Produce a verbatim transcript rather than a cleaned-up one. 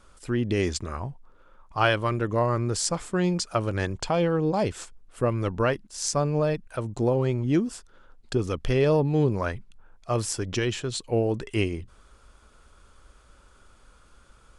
three days now, I have undergone the sufferings of an entire life, from the bright sunlight of glowing youth to the pale moonlight of sagacious old age.